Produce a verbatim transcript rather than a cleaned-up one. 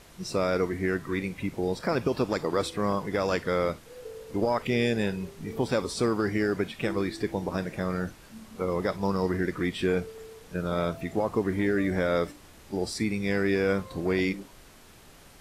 inside over here, greeting people. It's kind of built up like a restaurant. We got like a, you walk in and you're supposed to have a server here, but you can't really stick one behind the counter. So I got Mona over here to greet you. And uh, if you walk over here, you have a little seating area to wait.